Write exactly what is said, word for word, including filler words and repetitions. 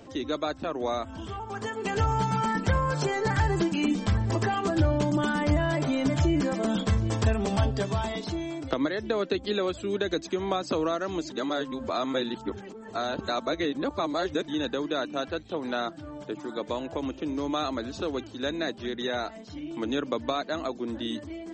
ke gabatarwa. Kamar yadda watakila wasu daga cikin masu sauraron mu su gama duba mai likif a ɗabagai na fama da Dina Dauda ta tattauna da shugaban kwamitin noma a Majalisar Wakilan Najeriya, Munir Babba Dan Agundi.